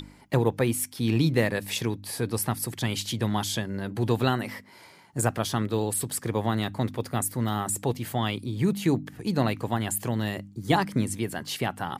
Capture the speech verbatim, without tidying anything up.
europejski lider wśród dostawców części do maszyn budowlanych. Zapraszam do subskrybowania kont podcastu na Spotify i YouTube i do lajkowania strony Jak nie zwiedzać świata.